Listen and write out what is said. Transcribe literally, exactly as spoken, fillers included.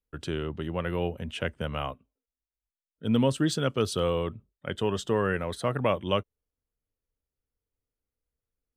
or two, but you want to go and check them out. In the most recent episode, I told a story and I was talking about luck